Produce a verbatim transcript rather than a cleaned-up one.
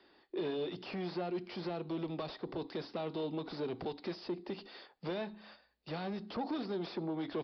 iki yüzer üç yüzer bölüm başka podcastlerde olmak üzere podcast çektik ve yani çok özlemişim bu mikrofonu.